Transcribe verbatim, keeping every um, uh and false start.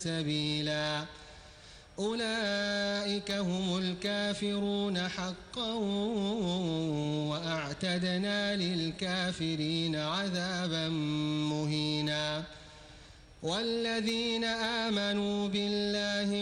سبيلا أولئك هم الكافرون حقا وأعتدنا للكافرين عذابا مهينا والذين آمنوا بالله